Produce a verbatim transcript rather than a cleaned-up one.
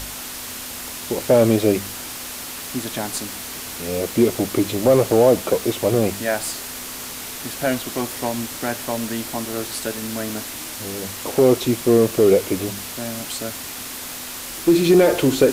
What firm is he? He's a Jansen. Yeah, beautiful pigeon. Wonderful eyed cock, this one, isn't he? Yes. His parents were both from bred from the Ponderosa stud in Weymouth. Yeah. Quality through and through, that pigeon. Very much so. This is your natural sex.